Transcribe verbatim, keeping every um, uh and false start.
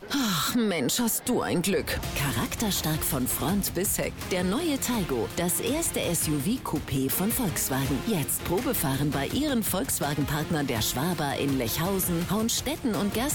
Ach Mensch, hast du ein Glück. Charakterstark von Front bis Heck. Der neue Taygo, das erste S U V-Coupé von Volkswagen. Jetzt Probefahren bei Ihren Volkswagen-Partnern der Schwaber in Lechhausen, Hauenstetten und Gerstl.